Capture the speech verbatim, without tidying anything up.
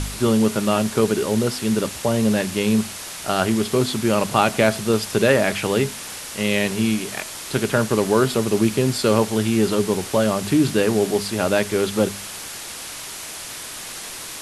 dealing with a non-COVID illness. He ended up playing in that game. Uh, he was supposed to be on a podcast with us today, actually, and he took a turn for the worse over the weekend, so hopefully he is able to play on Tuesday. We'll, we'll see how that goes, but